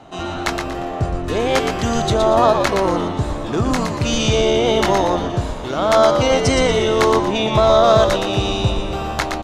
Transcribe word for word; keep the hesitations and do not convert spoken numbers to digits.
একটু যখন লুকিয়ে মন লাগে যে অভিমানী